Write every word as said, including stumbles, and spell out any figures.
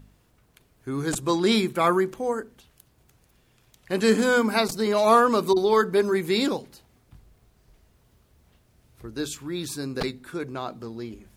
Who has believed our report? And to whom has the arm of the Lord been revealed? For this reason they could not believe.